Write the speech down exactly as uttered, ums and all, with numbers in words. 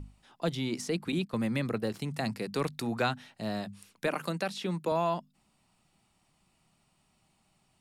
Oggi sei qui come membro del think tank Tortuga eh, per raccontarci un po'